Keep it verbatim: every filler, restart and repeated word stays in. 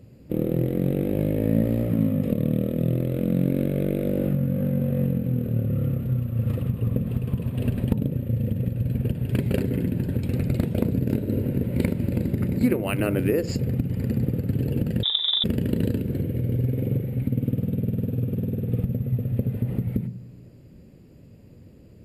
You don't want none of this.